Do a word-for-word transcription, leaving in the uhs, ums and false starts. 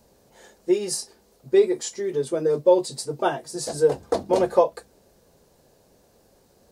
These big extruders, when they were bolted to the backs, this is a monocoque